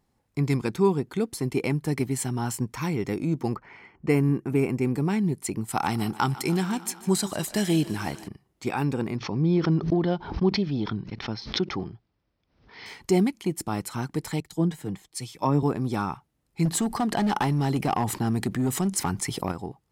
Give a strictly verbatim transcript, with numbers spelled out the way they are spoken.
In dem Rhetorikclub sind die Ämter gewissermaßen Teil der Übung, denn wer in dem gemeinnützigen Verein ein Amt innehat, muss auch öfter Reden halten, die anderen informieren oder motivieren, etwas zu tun. Der Mitgliedsbeitrag beträgt rund fünfzig Euro im Jahr. Hinzu kommt eine einmalige Aufnahmegebühr von zwanzig Euro.